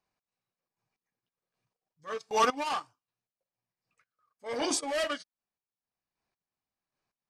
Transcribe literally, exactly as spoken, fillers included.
Verse forty-one. For whosoever